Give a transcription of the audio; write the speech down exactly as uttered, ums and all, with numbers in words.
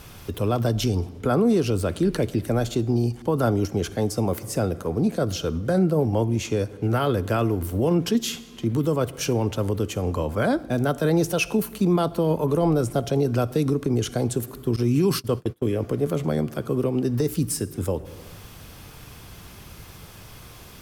To lada dzień. Planuję, że za kilka, kilkanaście dni podam już mieszkańcom oficjalny komunikat, że będą mogli się na legalu włączyć, czyli budować przyłącza wodociągowe. Na terenie Staszkówki ma to ogromne znaczenie dla tej grupy mieszkańców, którzy już dopytują, ponieważ mają tak ogromny deficyt wody.